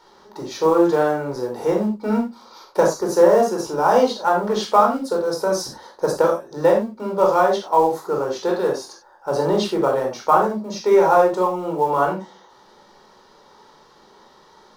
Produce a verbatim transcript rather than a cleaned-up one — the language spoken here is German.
Die Schultern sind hinten. Das Gesäß ist leicht angespannt, sodass das, dass der Lendenbereich aufgerichtet ist. Also nicht wie bei der entspannenden Stehhaltung, wo man